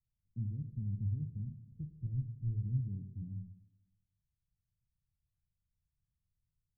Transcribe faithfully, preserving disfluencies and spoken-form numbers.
Im selbsternannte Helfer trifft man nur sehr selten an.